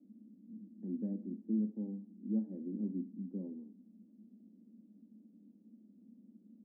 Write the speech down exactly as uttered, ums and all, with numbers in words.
And back in Singapore, you're having a week's withdrawal.